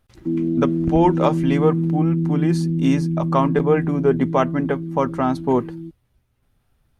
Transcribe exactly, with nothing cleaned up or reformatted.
The Port of Liverpool Police is accountable to the Department for Transport.